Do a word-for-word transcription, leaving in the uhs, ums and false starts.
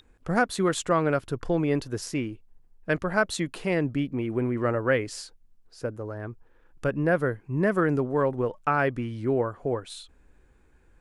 Perhaps you are strong enough to pull me into the sea, and perhaps you can beat me when we run a race," said the lamb, "but never, never in the world will I be your horse."